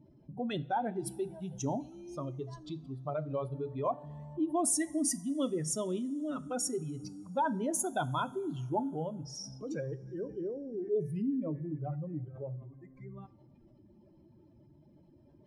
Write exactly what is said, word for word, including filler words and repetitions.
comentário a respeito de John, são aqueles títulos maravilhosos do Belchior, e você conseguiu uma versão aí, uma parceria de Vanessa da Mata e João Gomes. Pois é, eu, eu ouvi em algum lugar, não me recordo.